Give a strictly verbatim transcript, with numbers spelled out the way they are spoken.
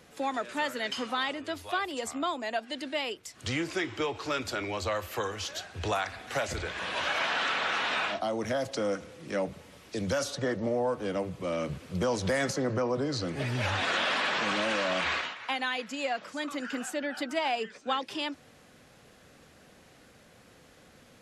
Former president provided the funniest moment of the debate. Do you think Bill Clinton was our first black president? I would have to, you know, investigate more, you know, uh, Bill's dancing abilities and, you know, uh... An idea Clinton considered today while campaigning.